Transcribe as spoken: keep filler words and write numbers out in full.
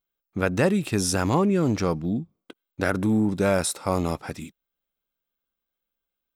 و دری که زمانی آنجا بود در دور دست ها ناپدید.